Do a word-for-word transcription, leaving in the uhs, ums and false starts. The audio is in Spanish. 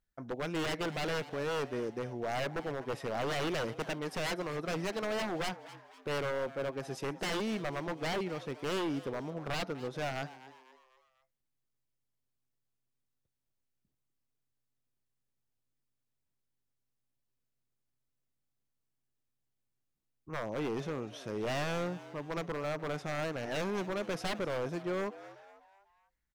Tampoco es la idea que el Vale después de, de, de jugar como que se vaya ahí, la idea es que también se vaya con nosotros, dice que no vaya a jugar, pero pero que se sienta ahí, mamamos gallo y no sé qué, y tomamos un rato, entonces ajá. No, oye, eso sería, no pone problema por esa vaina, él se pone pesado, pero a veces yo